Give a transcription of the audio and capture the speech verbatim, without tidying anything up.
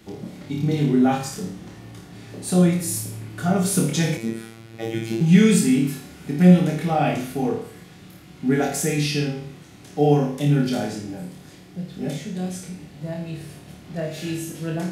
It may relax them. So it's kind of subjective, and you can use it, depending on the client, for relaxation or energizing them. But we yeah? should ask them if that is relaxed.